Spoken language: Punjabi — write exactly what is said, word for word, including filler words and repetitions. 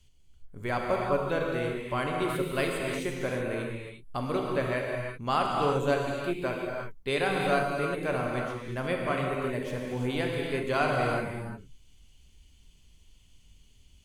ਵਿਆਪਕ ਪੱਧਰ ਤੇ ਪਾਣੀ ਦੀ ਸਪਲਾਈ ਸੁਨਿਸ਼ਚਿਤ ਕਰਨ ਲਈ ਅਮਰੁਤ ਤਹਿਤ ਮਾਰਚ ਦੋ ਹਜ਼ਾਰ ਇੱਕੀ ਤੱਕ ਤੇਰਾਂ ਹਜ਼ਾਰ ਤਿੰਨ ਘਰਾਂ ਵਿੱਚ ਨਵੇਂ ਪਾਣੀ ਦੇ ਕਨੈਕਸ਼ਨ ਮੁਹੱਈਆ ਕੀਤੇ ਜਾ ਰਹੇ ਹਨ।